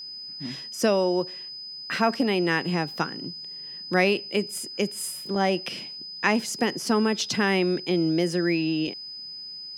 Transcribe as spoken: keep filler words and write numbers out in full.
Mm-hmm. So how can I not have fun? Right? It's it's like I've spent so much time in misery